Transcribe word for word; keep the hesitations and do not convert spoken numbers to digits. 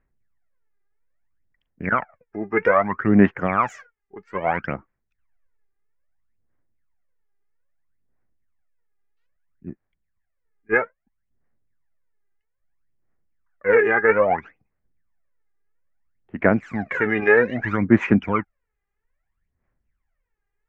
Ja, Bube, Dame, König, Gras und so weiter. Ja, äh, ja genau. Die ganzen Kriminellen irgendwie so ein bisschen toll.